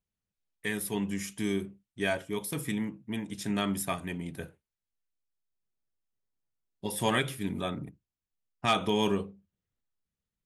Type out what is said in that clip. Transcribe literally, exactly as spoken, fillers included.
En son düştüğü yer yoksa filmin içinden bir sahne miydi? O sonraki filmden mi? Ha, doğru.